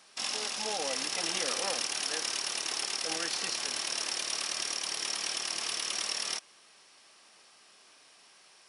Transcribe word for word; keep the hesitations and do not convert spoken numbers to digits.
There's more, you can hear, oh, there's some resistance.